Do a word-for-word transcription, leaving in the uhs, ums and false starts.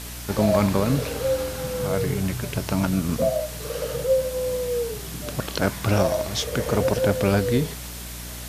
Assalamualaikum kawan-kawan, hari ini kedatangan portable, speaker portable lagi.